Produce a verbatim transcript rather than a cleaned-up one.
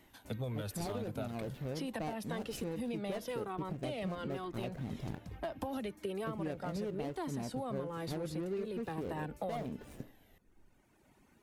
Et mun mielestä se on aika tärkeää. Siitä päästäänkin sitten hyvin meidän seuraavaan teemaan. Me oltiin, pohdittiin Jaamurin kanssa, että mitä se suomalaisuus ylipäätään on.